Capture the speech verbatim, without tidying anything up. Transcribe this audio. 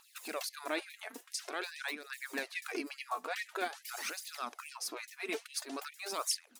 В Кировском районе Центральная районная библиотека имени Магаренко торжественно открыла свои двери после модернизации.